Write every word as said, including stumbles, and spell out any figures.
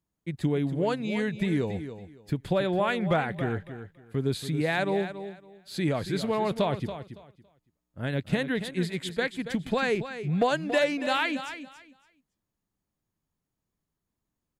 to a one-year deal to play linebacker for the Seattle Seahawks. This is what I want to talk to you about. All right, now, Kendricks is expected to play Monday night.